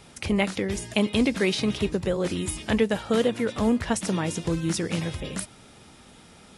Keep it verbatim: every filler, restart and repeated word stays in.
connectors, and integration capabilities under the hood of your own customizable user interface.